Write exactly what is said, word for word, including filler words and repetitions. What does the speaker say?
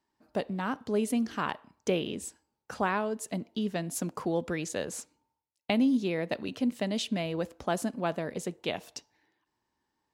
but not blazing hot days, clouds, and even some cool breezes. Any year that we can finish May with pleasant weather is a gift.